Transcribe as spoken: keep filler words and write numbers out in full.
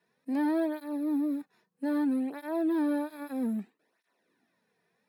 Na na na na na na.